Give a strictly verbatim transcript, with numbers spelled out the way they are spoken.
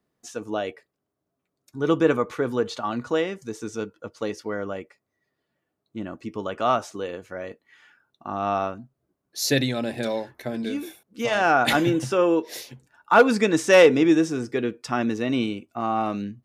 of like a little bit of a privileged enclave. This is a, a place where like, you know, people like us live, right? Uh, City on a hill, kind you, of. Yeah, I mean, so I was going to say, maybe this is as good a time as any. Um,